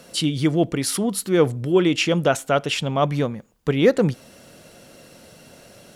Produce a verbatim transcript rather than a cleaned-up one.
его присутствие в более чем достаточном объеме. При этом